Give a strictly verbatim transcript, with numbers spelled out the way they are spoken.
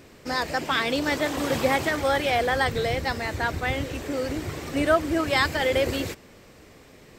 आता पाणी माझ्या गुडघ्याच्या वर यायला लागलंय, त्यामुळे आता आपण इथून निरोप घेऊया करडे बीच.